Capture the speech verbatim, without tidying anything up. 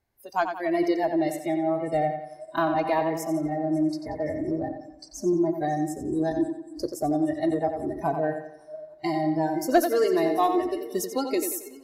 photographer, and I did have a nice camera over there. Um, I gathered some of my women together, and we went, some of my friends, and we went and took some of them that ended up on the cover. And um, so that's really my involvement. This book is